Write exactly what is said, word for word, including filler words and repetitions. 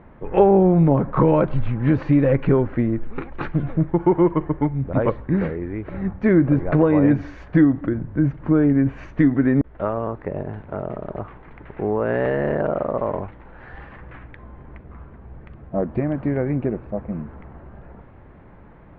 Oh my god, did you just see that kill feed? That's crazy. Dude, this plane, plane is stupid. This plane is stupid. And oh, okay. Uh, well. Oh, damn it, dude, I didn't get a fucking...